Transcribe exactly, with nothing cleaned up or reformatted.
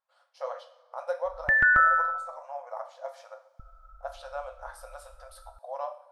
مش وحش. عندك برضه لعيب انا برضه مستغرب ان هو ما بيلعبش، قفشه ده قفشه ده من احسن الناس اللي بتمسك الكوره